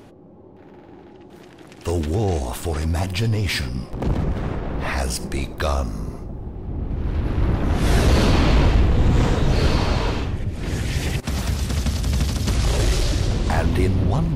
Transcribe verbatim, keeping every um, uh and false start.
The war for imagination has begun. And in one